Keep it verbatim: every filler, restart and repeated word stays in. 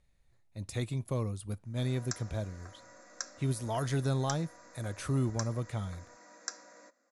and taking photos with many of the competitors. He was larger than life and a true one of a kind.